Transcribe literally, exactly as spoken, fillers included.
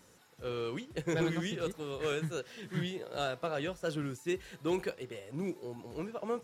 Euh, oui, oui, oui, autre, ouais, ça, oui, euh, par ailleurs, ça je le sais. Donc, eh ben, nous, on, on, met, on met